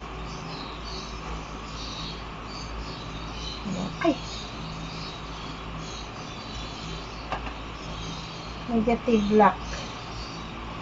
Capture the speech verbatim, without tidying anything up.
Ay! Negative lock.